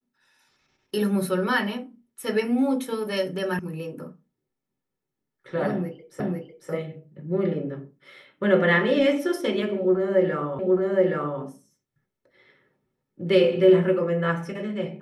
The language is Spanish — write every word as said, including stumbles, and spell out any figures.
Y los musulmanes se ven mucho de, de mar muy lindo, muy, muy Claro, sí, lindo. sí, es muy lindo. Bueno, para mí eso sería como uno de los, uno de los, de, de las recomendaciones de